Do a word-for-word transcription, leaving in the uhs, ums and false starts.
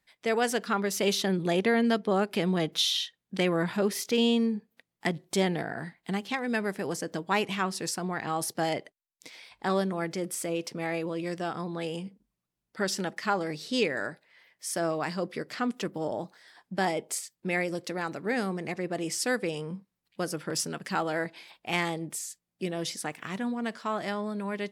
There was a conversation later in the book in which they were hosting a dinner, and I can't remember if it was at the White House or somewhere else, but Eleanor did say to Mary, well, you're the only person of color here, so I hope you're comfortable. But Mary looked around the room and everybody serving was a person of color. And, you know, she's like, I don't want to call Eleanor to